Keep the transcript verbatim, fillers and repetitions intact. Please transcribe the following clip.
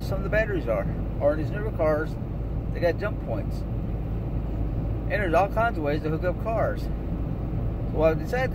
some of the batteries are. Or in these newer cars, they got jump points. And there's all kinds of ways to hook up cars. So what I decided